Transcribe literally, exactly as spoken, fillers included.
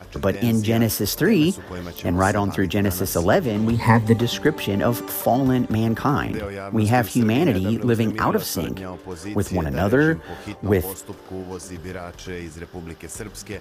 But in Genesis three, and right on through Genesis eleven, we have the description of fallen mankind. We have humanity living out of sync with one another, with